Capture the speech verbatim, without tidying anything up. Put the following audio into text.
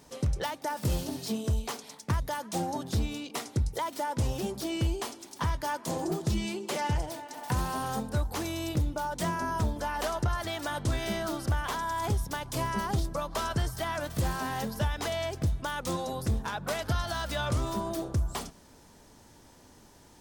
Like Da Vinci, I got Gucci. Like Da Vinci, I got Gucci, yeah. I'm the queen, bow down. Got open in my grills, my eyes, my cash. Broke all the stereotypes, I make my rules. I break all of your rules.